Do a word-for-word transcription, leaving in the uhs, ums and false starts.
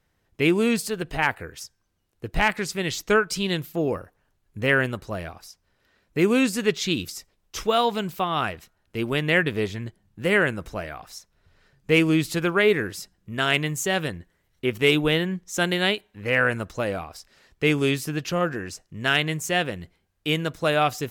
They lose to the Packers. The Packers finish thirteen and four. They're in the playoffs. They lose to the Chiefs, twelve and five. They win their division. They're in the playoffs. They lose to the Raiders, nine and seven. If they win Sunday night, they're in the playoffs. They lose to the Chargers, nine and seven. In the playoffs if